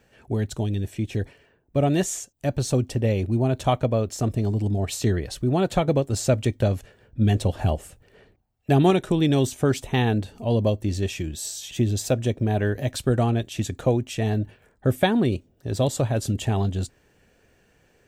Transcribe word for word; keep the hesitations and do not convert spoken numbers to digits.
where it's going in the future. But on this episode today, we want to talk about something a little more serious. We want to talk about the subject of mental health. Now, Mona Cooley knows firsthand all about these issues. She's a subject matter expert on it. She's a coach, and her family has also had some challenges.